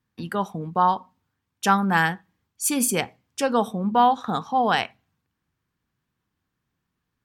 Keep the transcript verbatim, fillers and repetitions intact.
一个红包。张楠，谢谢，这个红包很厚哎。